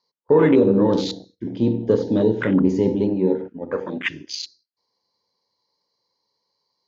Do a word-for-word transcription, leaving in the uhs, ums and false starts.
Hold your nose to keep the smell from disabling your motor functions.